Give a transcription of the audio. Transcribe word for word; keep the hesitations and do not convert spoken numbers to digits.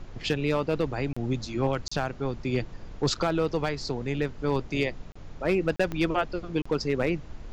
Option लिया होता तो भाई मूवी जियो हॉटस्टार पे होती है, उसका लो तो भाई सोनी लिव पे होती है भाई। मतलब ये बात तो बिल्कुल सही भाई,